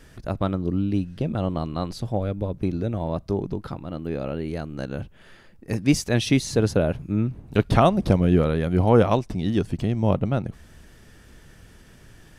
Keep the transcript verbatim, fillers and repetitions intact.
Att man ändå ligger med någon annan, så har jag bara bilden av att då, då kan man ändå göra det igen. Eller visst, en kyss eller sådär. Mm. Jag kan kan man göra igen. Vi har ju allting i oss. Vi kan ju mörda människor.